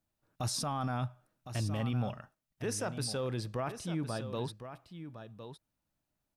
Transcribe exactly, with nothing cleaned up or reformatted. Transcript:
Asana, Asana and many more. This episode is brought to you by Bose.